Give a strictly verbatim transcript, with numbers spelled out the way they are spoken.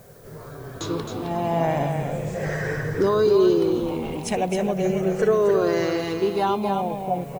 Eh, noi ce l'abbiamo dentro e viviamo con